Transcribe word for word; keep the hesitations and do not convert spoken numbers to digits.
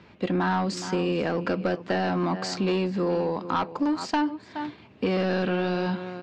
pirmiausiai L G B T moksleivių apklausą ir